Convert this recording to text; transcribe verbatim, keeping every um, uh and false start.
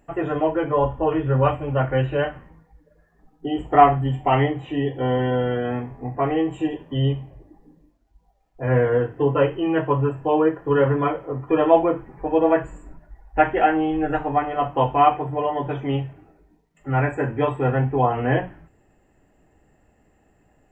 że mogę go otworzyć we własnym zakresie i sprawdzić pamięci, yy, pamięci i yy, tutaj inne podzespoły, które, które mogły spowodować takie, a nie inne zachowanie laptopa. Pozwolono też mi na reset BIOSu ewentualny.